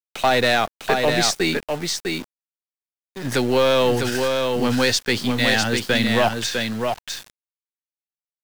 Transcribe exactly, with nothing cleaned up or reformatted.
played out. Played obviously, out. Obviously, the world, the world, when we're speaking when now, we're speaking has been now rocked. Has been rocked.